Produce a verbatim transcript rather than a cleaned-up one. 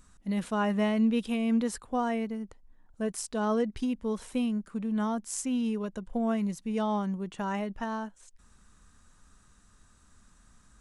And if I then became disquieted, let stolid people think who do not see what the point is beyond which I had passed.